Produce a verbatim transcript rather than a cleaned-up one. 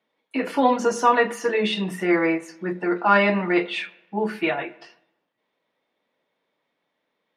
It forms a solid solution series with the iron-rich wolfeite.